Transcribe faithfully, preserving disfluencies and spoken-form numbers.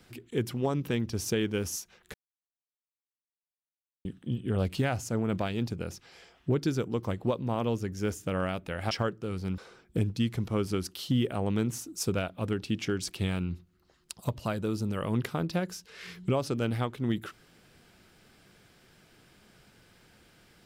It's one thing to say this. You're like, yes, I want to buy into this. What does it look like? What models exist that are out there? How to chart those and, and decompose those key elements so that other teachers can apply those in their own context. But also then how can we